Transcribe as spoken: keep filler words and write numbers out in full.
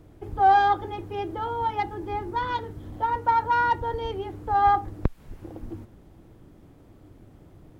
Сохни, Федой, я тут дизайн, там багато невісток.